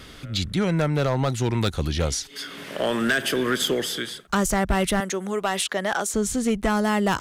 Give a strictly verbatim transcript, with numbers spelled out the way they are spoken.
ciddi önlemler almak zorunda kalacağız. Azerbaycan Cumhurbaşkanı asılsız iddialarla